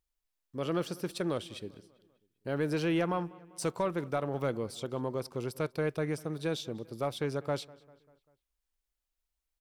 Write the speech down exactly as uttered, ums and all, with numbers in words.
Możemy wszyscy w ciemności siedzieć. Ja więc jeżeli ja mam cokolwiek darmowego, z czego mogę skorzystać, to ja tak jestem wdzięczny, bo to zawsze jest jakaś